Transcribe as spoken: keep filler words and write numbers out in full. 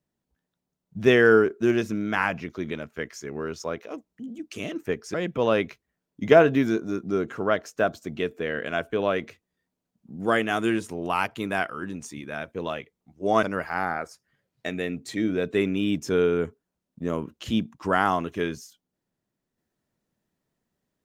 they're they're just magically gonna fix it. Where it's like, oh, you can fix it, right? But like, you got to do the, the the correct steps to get there. And I feel like right now they're just lacking that urgency that I feel like one has, and then two that they need to, you know, keep ground because